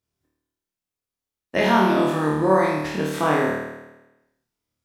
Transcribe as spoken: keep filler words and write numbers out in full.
They hung over a roaring pit of fire.